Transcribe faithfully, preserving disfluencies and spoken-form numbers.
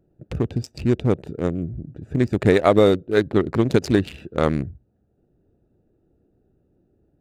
protestiert hat, ähm, finde ich okay, aber, äh, gr grundsätzlich, ähm